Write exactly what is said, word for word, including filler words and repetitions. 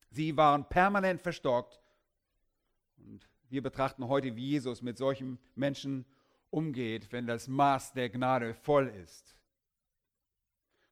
Sie waren permanent verstockt. Und wir betrachten heute, wie Jesus mit solchen Menschen umgeht, wenn das Maß der Gnade voll ist.